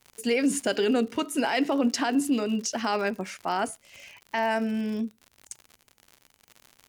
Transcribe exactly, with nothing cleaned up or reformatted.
des Lebens da drin und putzen einfach und tanzen und haben einfach Spaß. Ähm,